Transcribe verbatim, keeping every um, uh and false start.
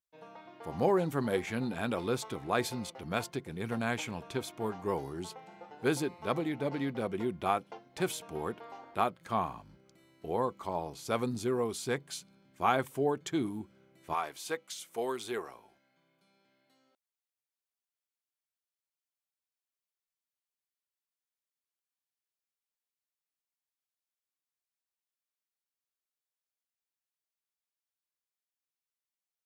For more information and a list of licensed domestic and international TIFSport growers, visit w w w dot tifsport dot com or call seven zero six, five four two, five six four zero.